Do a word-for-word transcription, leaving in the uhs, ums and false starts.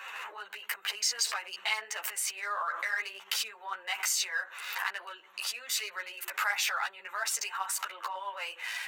will be completed by the end of this year or early Q one next year, and it will hugely relieve the pressure on University Hospital Galway